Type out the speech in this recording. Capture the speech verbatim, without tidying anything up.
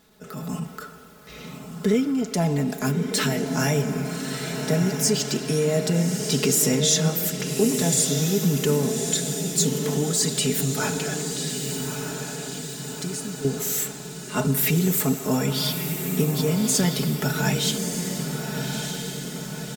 Bringe deinen Anteil ein, damit sich die Erde, die Gesellschaft und das Leben dort zum Positiven wandelt. Diesen Ruf haben viele von euch im jenseitigen Bereich